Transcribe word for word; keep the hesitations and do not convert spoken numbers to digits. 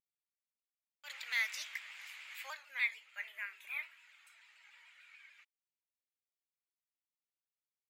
Fourth magic fourth magic பண்ணி காமிக்கிறேன்.